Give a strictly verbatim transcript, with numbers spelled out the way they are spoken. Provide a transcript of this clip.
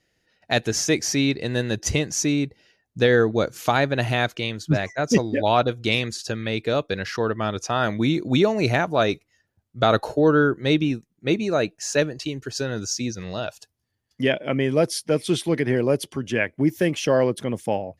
at the sixth seed, and then the tenth seed, they're what, five and a half games back. That's a yeah. lot of games to make up in a short amount of time. We we only have like about a quarter, maybe maybe like seventeen percent of the season left. Yeah, I mean, let's let's just look at here. Let's project. We think Charlotte's going to fall.